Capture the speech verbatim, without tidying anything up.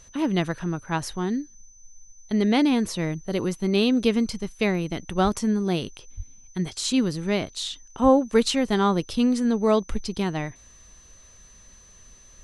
I have never come across one." And the men answered that it was the name given to the fairy that dwelt in the lake, and that she was rich, oh, richer than all the kings in the world put together.